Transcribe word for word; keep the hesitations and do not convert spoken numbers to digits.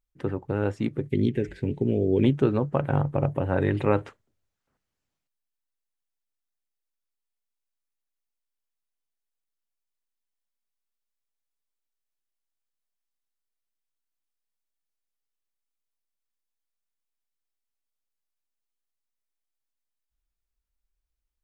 o cosas así pequeñitas que son como bonitos, ¿no? Para, para pasar el rato.